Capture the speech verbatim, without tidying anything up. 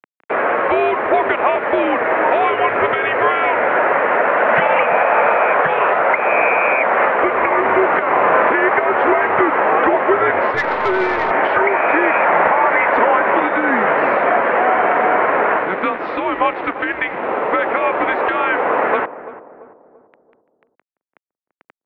Defending back half of this game.